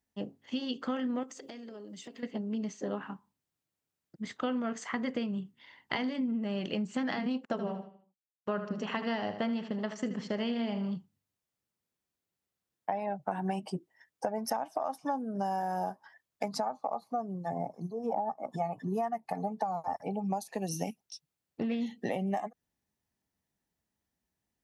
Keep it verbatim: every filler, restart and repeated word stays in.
في كارل ماركس قال، ولا مش فاكرة كان مين الصراحة. مش كارل ماركس، حد تاني قال إن الإنسان أنيب طبعه. برضه دي حاجة تانية في النفس البشرية يعني. أيوه فاهماكِ. طَب أنتِ عارفة أصلًا أنتِ عارفة أصلًا ليه أ يعني ليه أنا اتكلّمت على إيلون ماسك بالذات؟ ليه؟ لإن أنا